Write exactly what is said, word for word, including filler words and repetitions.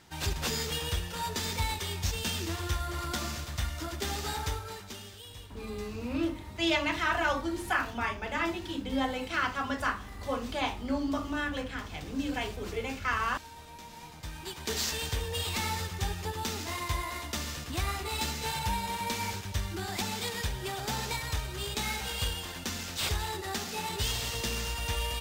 เตียงนะคะเราเพิ่งสั่งใหม่มาได้ไม่กี่เดือนเลยค่ะทำมาจากขนแกะนุ่มมากๆเลยค่ะแถมไม่มีไรฝุ่นด้วยนะคะ